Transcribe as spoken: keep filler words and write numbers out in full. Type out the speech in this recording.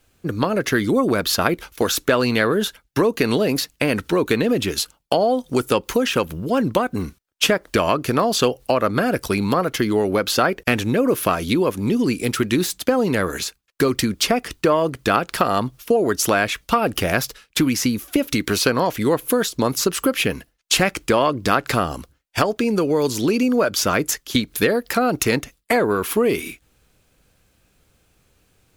Monitor your website for spelling errors, broken links, and broken images, all with the push of one button. CheckDog can also automatically monitor your website and notify you of newly introduced spelling errors. Go to checkdog.com forward slash podcast to receive fifty percent off your first month subscription. checkdog dot com, helping the world's leading websites keep their content error-free.